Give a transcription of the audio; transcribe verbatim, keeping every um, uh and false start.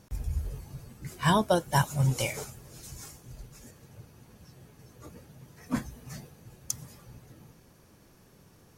How about that one there?